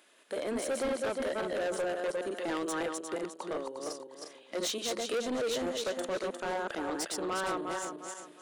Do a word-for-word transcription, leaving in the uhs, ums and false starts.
The incident of the embezzled fifty pounds had been closed, and she had given a check for twenty-five pounds to Miles.